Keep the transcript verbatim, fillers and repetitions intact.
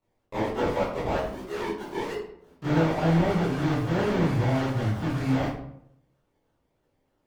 You know, I know that you're very involved in keeping up